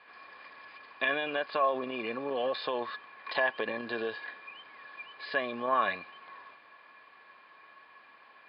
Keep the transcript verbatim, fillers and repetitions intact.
And then that's all we need. And we'll also tap it into the same line.